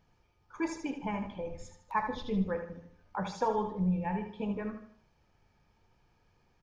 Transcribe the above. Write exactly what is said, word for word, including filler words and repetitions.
Crispy pancakes packaged in Britain are sold in the United Kingdom.